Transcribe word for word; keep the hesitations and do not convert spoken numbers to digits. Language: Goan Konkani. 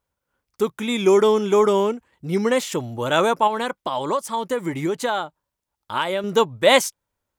तकली लडोवन लडोवन निमण्या शंबराव्या पांवड्यार पावलोंच हांव त्या व्हिडियोच्या. I M the best!